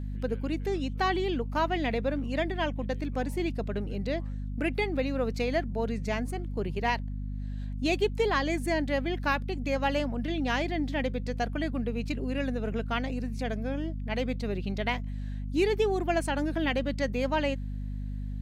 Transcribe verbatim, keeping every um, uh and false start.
இது குறித்து இத்தாலியில் லுக்காவில் நடைபெறும் இரண்டு நாள் கூட்டத்தில் பரிசீலிக்கப்படும் என்று பிரிட்டன் வெளியுறவு செயலர் போரிஸ் ஜான்சன் கூறுகிறார். எகிப்தில் அலெக்சாண்ட்ரியாவில் காப்டிக் தேவாலயம் ஒன்றில் ஞாயிறன்று நடைபெற்ற தற்கொலை குண்டுவீச்சில் உயிரிழந்தவர்களுக்கான இறுதிச் சடங்குகள் நடைபெற்று வருகின்றன. இறுதி ஊர்வல சடங்குகள் நடைபெற்ற தேவாலய